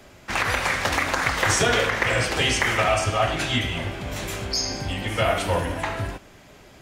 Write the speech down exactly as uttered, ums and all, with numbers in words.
The second best basic advice that I can give you, you can vouch for me.